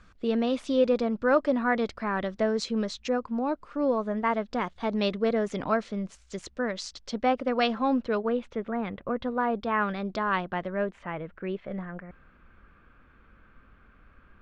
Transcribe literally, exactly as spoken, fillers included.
The emaciated and broken-hearted crowd of those whom a stroke more cruel than that of death had made widows and orphans dispersed to beg their way home through a wasted land, or to lie down and die by the roadside of grief and hunger.